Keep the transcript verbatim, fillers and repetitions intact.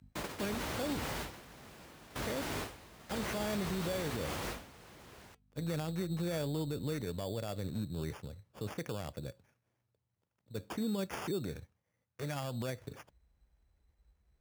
Like, hey, okay, I'm trying to do better though. Again, I'll get into that a little bit later about what I've been eating recently, so stick around for that. But too much sugar in our breakfast